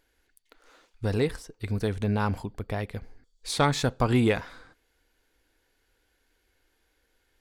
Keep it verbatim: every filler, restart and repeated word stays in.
Wellicht, ik moet even de naam goed bekijken. Sarsapparia.